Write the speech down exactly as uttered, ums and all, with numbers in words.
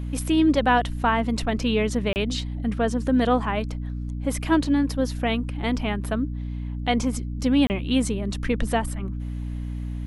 He seemed about five and twenty years of age, and was of the middle height. His countenance was frank and handsome, and his demeanour easy and prepossessing.